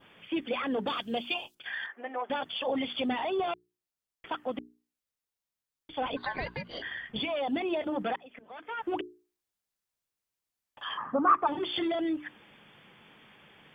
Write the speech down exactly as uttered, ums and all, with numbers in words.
لأنه بعد ما شئت من وزارة الشؤون الاجتماعية فقد رئيس جاء من ينوب رئيس الغرفة وما عطاهمش